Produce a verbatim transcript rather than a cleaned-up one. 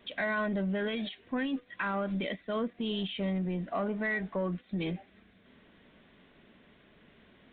around the village points out the association with Oliver Goldsmith.